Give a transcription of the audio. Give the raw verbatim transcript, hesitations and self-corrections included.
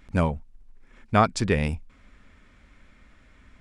No, not today.